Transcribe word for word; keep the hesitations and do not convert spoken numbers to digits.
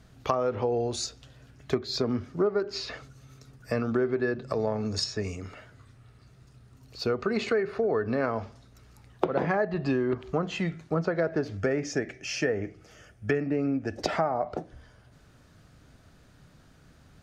pilot holes, took some rivets and riveted along the seam. So pretty straightforward. Now, what I had to do, once you once I got this basic shape, bending the top